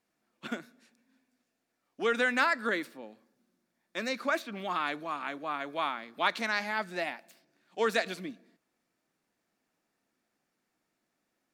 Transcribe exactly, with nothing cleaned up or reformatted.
where they're not grateful. And they question why, why, why, why? Why can't I have that? Or is that just me?